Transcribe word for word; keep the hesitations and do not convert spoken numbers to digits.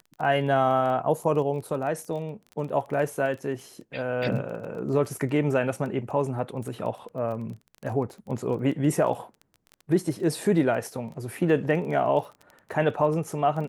einer Aufforderung zur Leistung und auch gleichzeitig äh, sollte es gegeben sein, dass man eben Pausen hat und sich auch ähm, erholt. Und so, wie, wie es ja auch wichtig ist für die Leistung. Also viele denken ja auch, keine Pausen zu machen,